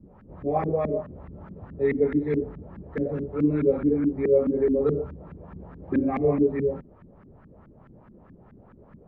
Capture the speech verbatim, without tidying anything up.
बार बार एक गति से क्या संपूर्ण बाकी थी और मेरी मदद नाम होती है।